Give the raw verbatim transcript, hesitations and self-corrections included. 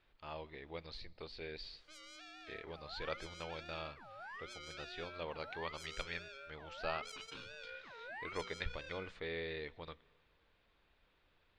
Ah, ok, bueno, sí, entonces, eh, bueno, Cerati es una buena recomendación. La verdad que, bueno, a mí también me gusta el rock en español. Fue, bueno,